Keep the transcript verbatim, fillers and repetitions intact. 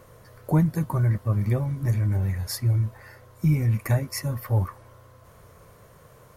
Cuenta con el Pabellón de la Navegación y el CaixaForum.